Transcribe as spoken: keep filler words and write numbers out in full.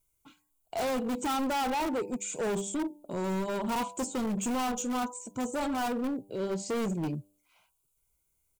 Evet, bir tane daha var da üç olsun. Ee, hafta sonu cuma, cumartesi, pazar her gün e, şey izleyeyim.